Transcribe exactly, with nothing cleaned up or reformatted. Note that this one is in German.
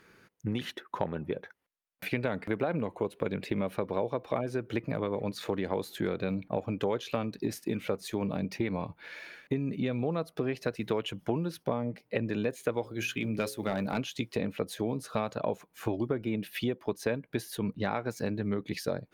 nicht kommen wird. Vielen Dank. Wir bleiben noch kurz bei dem Thema Verbraucherpreise, blicken aber bei uns vor die Haustür, denn auch in Deutschland ist Inflation ein Thema. In ihrem Monatsbericht hat die Deutsche Bundesbank Ende letzter Woche geschrieben, dass sogar ein Anstieg der Inflationsrate auf vorübergehend vier Prozent bis zum Jahresende möglich sei.